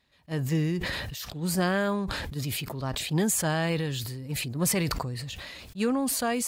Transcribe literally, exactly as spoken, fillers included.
de exclusão, de dificuldades financeiras, de, enfim, de uma série de coisas. E eu não sei